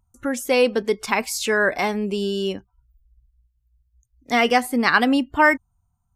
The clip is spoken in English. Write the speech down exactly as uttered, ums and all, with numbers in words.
per se, but the texture and the, I guess, anatomy part